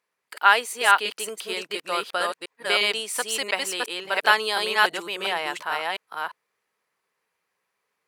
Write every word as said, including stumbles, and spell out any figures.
Ice skating کھیل کے طور پر بیری سب سے پہلے برطانیائی وجود میں آیا تھا۔